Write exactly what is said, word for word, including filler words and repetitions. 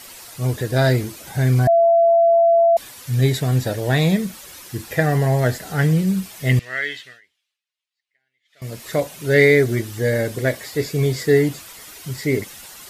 Well, today, homemade, and these ones are lamb with caramelised onion and rosemary. On the top there with uh, black sesame seeds, you see it.